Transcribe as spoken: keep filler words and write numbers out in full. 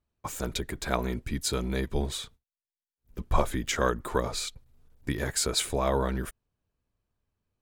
authentic Italian pizza in Naples. The puffy charred crust, the excess flour on your